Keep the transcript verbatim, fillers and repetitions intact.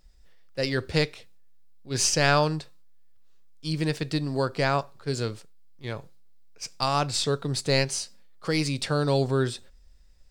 that your pick was sound, even if it didn't work out because of, you know, odd circumstance, crazy turnovers,